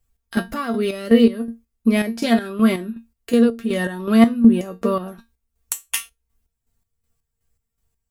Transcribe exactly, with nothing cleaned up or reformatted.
Apar wiye aryo nyal tyene angwen kelo pyerangwen wiye aboro.